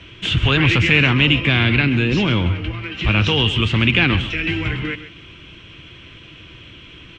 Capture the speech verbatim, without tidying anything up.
Podemos hacer América grande de nuevo, para todos los americanos.